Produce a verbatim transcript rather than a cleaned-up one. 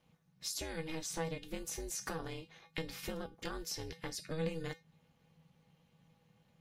Stern has cited Vincent Scully and Philip Johnson as early men.